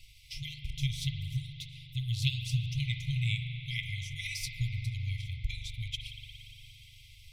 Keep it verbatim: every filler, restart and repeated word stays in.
Trump to subvert the results of the twenty twenty White House race, according to the Washington Post, which